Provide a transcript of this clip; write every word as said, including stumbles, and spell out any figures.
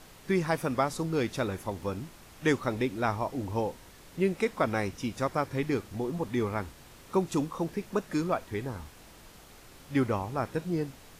Tuy hai phần ba số người trả lời phỏng vấn đều khẳng định là họ ủng hộ, nhưng kết quả này chỉ cho ta thấy được mỗi một điều rằng công chúng không thích bất cứ loại thuế nào. Điều đó là tất nhiên,